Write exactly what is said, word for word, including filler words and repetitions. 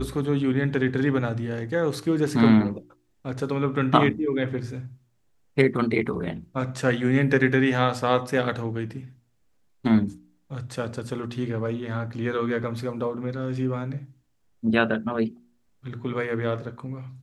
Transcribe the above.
उसको जो union territory बना दिया है क्या, उसकी वजह से कम हुआ हम्म। था? अच्छा, तो मतलब ट्वेंटी हाँ, एटी हो गए फिर से। फिर ट्वेंटी एट हो गए। अच्छा, यूनियन टेरिटरी हाँ सात से आठ हो गई थी। हम्म। अच्छा अच्छा, चलो ठीक है भाई, यहाँ क्लियर हो गया कम से कम डाउट मेरा इसी बहाने। याद रखना भाई। बिल्कुल भाई, अब याद रखूंगा।